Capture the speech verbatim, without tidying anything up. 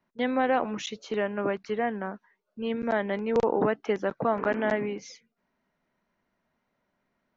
nyamara umushyikirano bagirana n'Imana ni wo ubateza kwangwa n'ab'isi.